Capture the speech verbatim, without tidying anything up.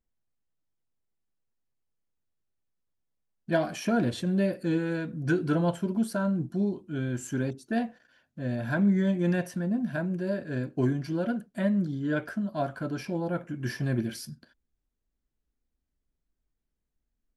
Ya şöyle, şimdi, eee, dı dramaturgu sen bu, eee, süreçte, eee, hem yö yönetmenin hem de, eee, oyuncuların en yakın arkadaşı olarak dü düşünebilirsin.